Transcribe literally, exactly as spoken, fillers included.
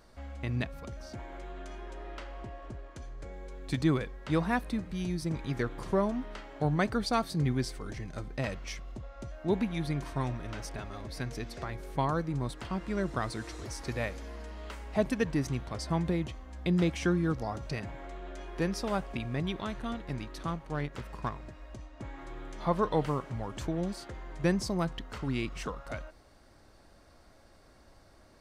and Netflix. To do it, you'll have to be using either Chrome or Microsoft's newest version of Edge. We'll be using Chrome in this demo since it's by far the most popular browser choice today. Head to the Disney Plus homepage and make sure you're logged in. Then select the menu icon in the top right of Chrome. Hover over More Tools, then select Create Shortcut.